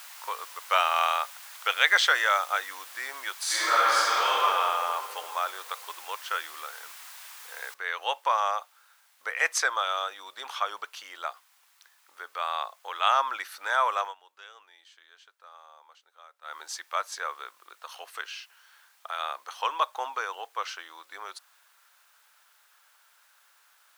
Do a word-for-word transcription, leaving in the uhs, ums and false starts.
ברגע שהיהודים יוצאים מהמסגרות הפורמליות הקודמות שהיו להם, באירופה בעצם היהודים חיו בקהילה, ובעולם, לפני העולם המודרני, שיש את מה שנקרא את האמנסיפציה ואת החופש, בכל מקום באירופה שיהודים היו